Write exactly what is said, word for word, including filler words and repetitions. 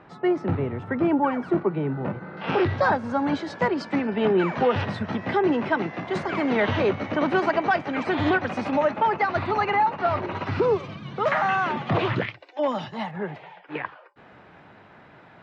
Space Invaders for Game Boy and Super Game Boy. What it does is unleash a steady stream of alien forces who keep coming and coming, just like in the arcade, till it feels like a vice in your central nervous system while they fall down like two-legged elbows. Oh, that hurt. Yeah.